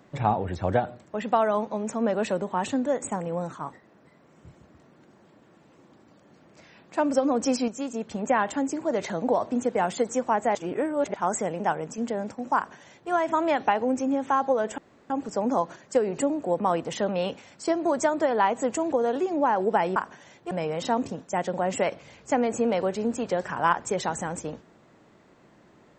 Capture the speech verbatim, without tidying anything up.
查，我是乔战，我是包荣，我们从美国首都华盛顿向您问好。川普总统继续积极评价川金会的成果，并且表示计划在与日朝鲜领导人金正恩通话。另外一方面，白宫今天发布了川川普总统就与中国贸易的声明，宣布将对来自中国的另外五百亿美元商品加征关税。下面请美国之音记者卡拉介绍详情。